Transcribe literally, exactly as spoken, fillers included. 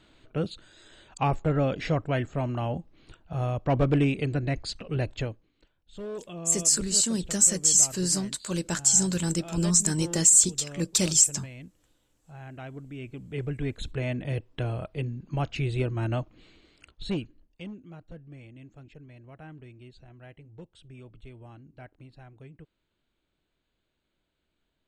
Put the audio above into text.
after a short while from now, uh, probably in the next lecture. Cette solution est insatisfaisante pour les partisans de l'indépendance d'un État sikh, le Khalistan. And I would be able to explain it uh, in much easier manner. See, in method main, in function main, what I am doing is I am writing books B O B J one. That means I am going to